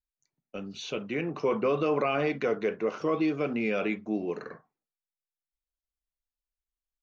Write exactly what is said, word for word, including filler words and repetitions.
Yn sydyn cododd y wraig ac edrychodd i fyny ar ei gŵr.